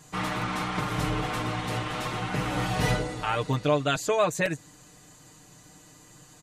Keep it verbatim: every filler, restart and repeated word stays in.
El control de so al Sergi